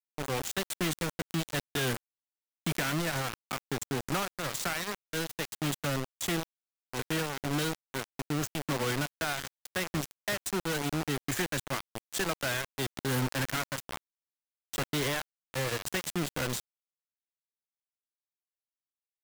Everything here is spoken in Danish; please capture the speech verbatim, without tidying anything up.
for vores statsminister, fordi at øh, de gange jeg har haft det fornøjelse at sejle med statsministeren til Færøerne med Rusland og Rønner, der er statsminister altid været inde i buffetrestauranten, selvom der er et øh, à la carte restaurant. Så det er øh, statsministerens